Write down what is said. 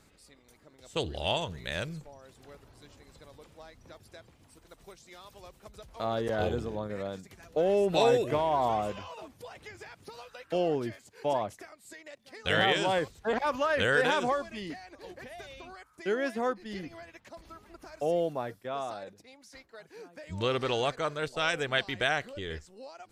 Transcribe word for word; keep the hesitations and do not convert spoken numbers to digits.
seemingly coming up so long, man. As far as where the positioning is going to look like. Dubstep is looking to push the envelope. Comes up. Ah, uh, yeah, it is a long event. Oh my oh. god. Oh, the flank is absolutely holy fuck. There they he is. Life. They have life. There they have is. heartbeat. Okay. There is heartbeat. Oh my god. A little bit of luck on their side. They might be back here.